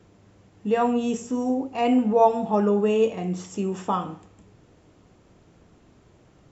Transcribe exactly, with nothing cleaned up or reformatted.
Leong Yee Soo Anne Wong Holloway and Xiu Fang